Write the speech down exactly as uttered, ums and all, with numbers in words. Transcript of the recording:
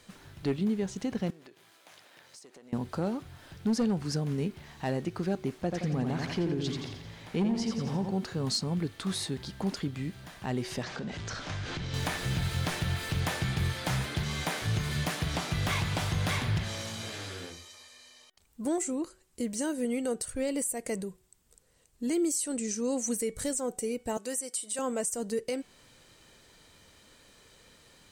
de l'Université de Rennes deux. Cette année encore, nous allons vous emmener à la découverte des patrimoines archéologiques et nous irons rencontrer ensemble tous ceux qui contribuent à les faire connaître. Bonjour et bienvenue dans Truelle et Sac à dos. L'émission du jour vous est présentée par deux étudiants en master deux M.